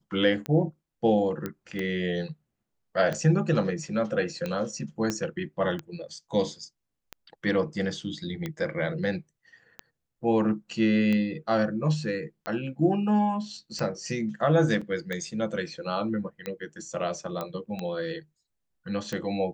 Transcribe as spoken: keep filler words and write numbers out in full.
complejo porque, a ver, siento que la medicina tradicional sí puede servir para algunas cosas, pero tiene sus límites realmente. Porque, a ver, no sé, algunos, o sea, si hablas de pues medicina tradicional, me imagino que te estarás hablando como de, no sé, como